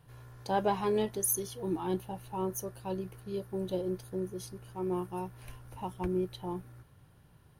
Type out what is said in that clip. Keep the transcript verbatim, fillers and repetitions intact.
Dabei handelt es sich um ein Verfahren zur Kalibrierung der intrinsischen Kameraparameter.